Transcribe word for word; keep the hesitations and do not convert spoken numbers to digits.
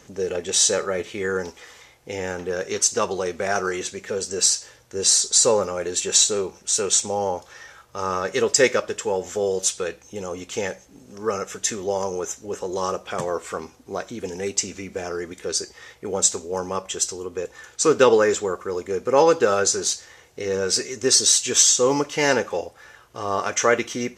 that I just set right here, and and uh, it's double A batteries because this this solenoid is just so so small. Uh, it'll take up to twelve volts, but you know you can't run it for too long with with a lot of power from like even an A T V battery because it it wants to warm up just a little bit. So the double A's work really good. But all it does is is this is just so mechanical. Uh, I tried to keep